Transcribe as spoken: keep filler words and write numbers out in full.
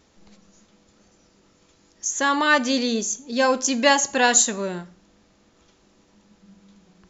сама делись я у тебя спрашиваю